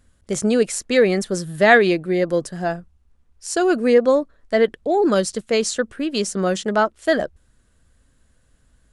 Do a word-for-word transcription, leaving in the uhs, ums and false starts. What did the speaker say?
This new experience was very agreeable to her. So agreeable that it almost effaced her previous emotion about Philip.